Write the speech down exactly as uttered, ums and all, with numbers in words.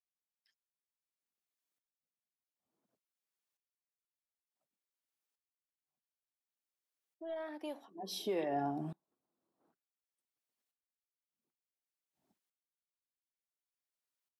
对啊，还可以滑雪啊。